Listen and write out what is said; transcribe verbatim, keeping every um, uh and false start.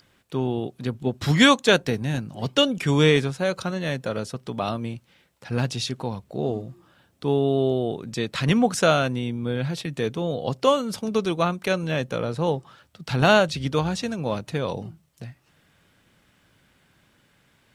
또 이제 뭐 부교역자 때는 어떤 교회에서 사역하느냐에 따라서 또 마음이 달라지실 것 같고 또 이제 담임 목사님을 하실 때도 어떤 성도들과 함께 하느냐에 따라서 또 달라지기도 하시는 것 같아요. 네.